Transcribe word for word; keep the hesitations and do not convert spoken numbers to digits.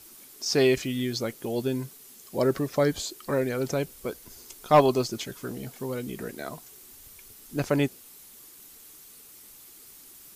say if you use like golden waterproof pipes or any other type, but cobble does the trick for me for what I need right now. And if I need